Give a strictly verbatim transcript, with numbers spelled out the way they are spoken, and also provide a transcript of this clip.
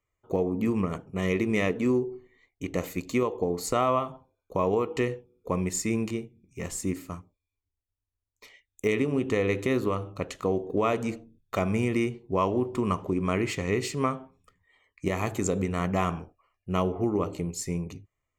kwa ujumla na elimu ya juu itafikiwa kwa usawa kwa wote kwa misingi ya sifa. Elimu itaelekezwa katika ukuaji kamili wa utu na kuimarisha heshima ya haki za binadamu na uhuru wa kimsingi.